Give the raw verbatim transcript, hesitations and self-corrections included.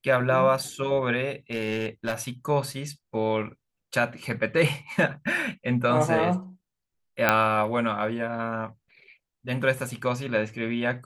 que hablaba sobre eh, la psicosis por ChatGPT. Entonces, Ajá, ah, bueno, había dentro de esta psicosis la describía